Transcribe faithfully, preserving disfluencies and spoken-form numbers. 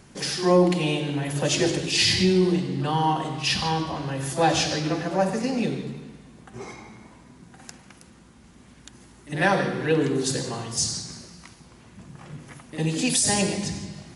Troking my flesh. You have to chew and gnaw and chomp on my flesh, or you don't have life within you. And now they really lose their minds. And he keeps saying it.